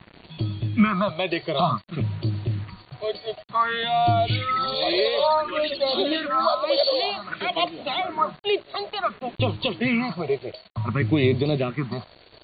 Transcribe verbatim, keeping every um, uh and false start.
मैं मैं मैं देख कर रहा हूँ। चल चल एक मिनट। अरे भाई कोई एक जना जाके देख।